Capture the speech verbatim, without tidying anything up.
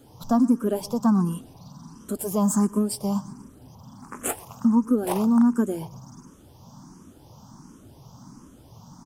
二人で暮らしてたのに、突然再婚して、僕は家の中で